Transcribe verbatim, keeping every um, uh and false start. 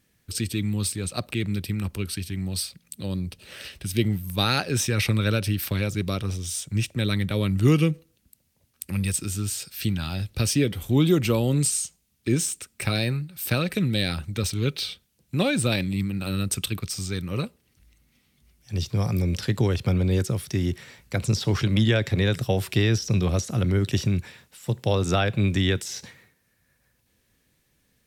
berücksichtigen muss, die das abgebende Team noch berücksichtigen muss. Und deswegen war es ja schon relativ vorhersehbar, dass es nicht mehr lange dauern würde. Und jetzt ist es final passiert. Julio Jones ist kein Falcon mehr. Das wird neu sein, ihn in einem Trikot zu sehen, oder? Ja, nicht nur an einem Trikot. Ich meine, wenn du jetzt auf die ganzen Social-Media-Kanäle drauf gehst und du hast alle möglichen Football-Seiten, die jetzt